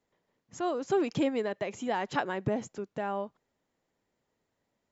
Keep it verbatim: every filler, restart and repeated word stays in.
so so we came in a taxi lah I tried my best to tell